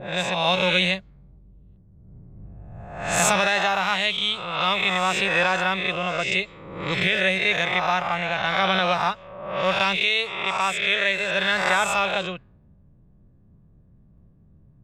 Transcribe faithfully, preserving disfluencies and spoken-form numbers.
मौत हो गई है। ऐसा बताया जा रहा है कि गांव के निवासी धीराज राम के दोनों बच्चे जो खेल रहे थे, घर के बाहर पानी का टांका बना हुआ था और टांके के पास खेल रहे थे। दरमियान चार साल का जो